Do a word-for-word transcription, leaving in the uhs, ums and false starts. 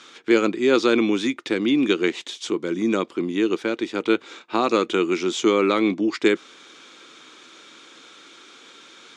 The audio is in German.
Während er seine Musik termingerecht zur Berliner Premiere fertig hatte, haderte Regisseur Lang buchstäblich